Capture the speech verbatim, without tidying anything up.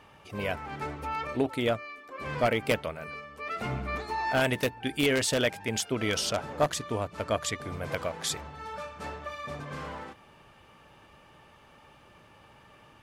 Lukija Kari Ketonen. Äänitetty Ear Selectin studiossa kaksituhattakaksikymmentäkaksi.